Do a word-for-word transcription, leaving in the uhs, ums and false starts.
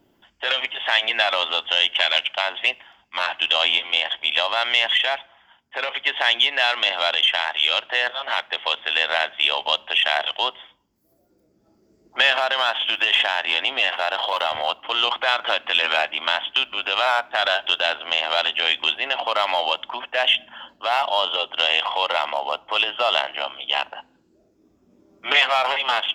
ترافیک سنگین در آزادراه کرج قزوین، محدوده‌های مهربیلا و مهرشهر. ترافیک سنگین در محور شهریار تهران، حد فاصله رضی‌آباد تا شهر قدس. محور مسدود شهریانی، محور خرم‌آباد پل‌لختر. تا اطلاع بعدی مسدود بوده و تردد از محور جایگزین خرم‌آباد کوه دشت و آزادراه خرم‌آباد پل زال انجام می‌گردد. محورهای مسدود